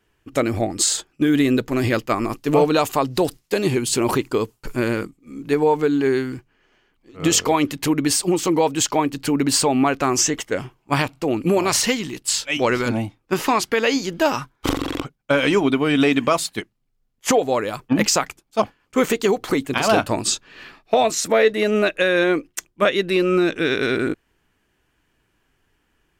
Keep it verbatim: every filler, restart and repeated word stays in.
Vänta nu Hans, nu är det inne på något helt annat. Det var ja. väl i alla fall dottern i huset de skickade upp. Det var väl, du ska inte tro det blir, hon som gav Du ska inte tro det blir sommar ett ansikte. Vad hette hon? Mona Seilitz var det väl? Nej. Vem fan spelar Ida? Uh, jo, det var ju Lady Busty. Så var det ja, mm. exakt. Så. Tror vi fick ihop skiten till slut Hans. Hans, vad är din, uh, vad är din... Uh,